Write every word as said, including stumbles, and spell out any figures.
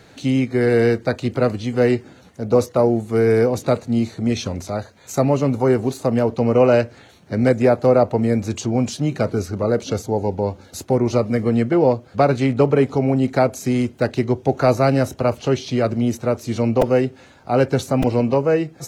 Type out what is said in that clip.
takiej prawdziwej dostał w ostatnich miesiącach. Samorząd województwa miał tą rolę mediatora pomiędzy, czy łącznika, to jest chyba lepsze słowo, bo sporu żadnego nie było, bardziej dobrej komunikacji, takiego pokazania sprawczości administracji rządowej, ale też samorządowej.